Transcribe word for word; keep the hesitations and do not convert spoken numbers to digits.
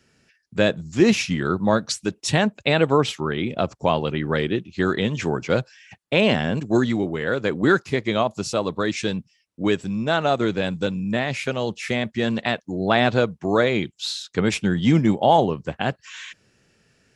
that this year marks the tenth anniversary of Quality Rated here in Georgia. And were you aware that we're kicking off the celebration with none other than the national champion Atlanta Braves? Commissioner, you knew all of that.